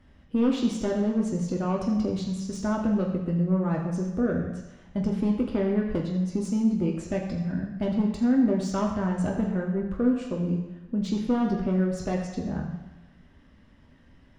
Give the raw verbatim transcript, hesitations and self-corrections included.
Here she steadily resisted all temptations to stop and look at the new arrivals of birds, and to feed the carrier pigeons who seemed to be expecting her, and who turned their soft eyes up at her reproachfully when she failed to pay her respects to them.